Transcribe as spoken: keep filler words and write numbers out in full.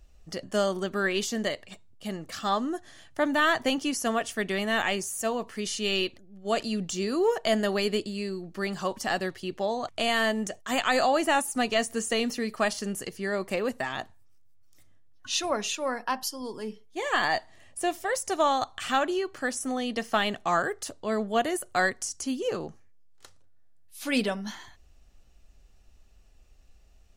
the liberation that can come from that. Thank you so much for doing that. I so appreciate what you do and the way that you bring hope to other people. And I, I always ask my guests the same three questions, if you're okay with that. Sure, sure. Absolutely. Yeah. So first of all, how do you personally define art, or what is art to you? Freedom.